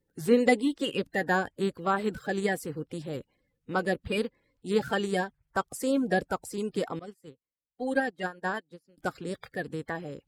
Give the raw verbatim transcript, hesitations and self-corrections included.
زندگی کی ابتدا ایک واحد خلیہ سے ہوتی ہے، مگر پھر یہ خلیہ تقسیم در تقسیم کے عمل سے پورا جاندار جسم تخلیق کر دیتا ہے۔